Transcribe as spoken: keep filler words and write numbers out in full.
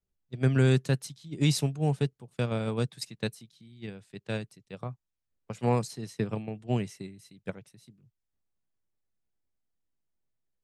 Et même le tzatziki, eux, ils sont bons en fait pour faire euh, ouais, tout ce qui est tzatziki, euh, feta, et cetera. Franchement, c'est c'est vraiment bon et c'est c'est hyper accessible.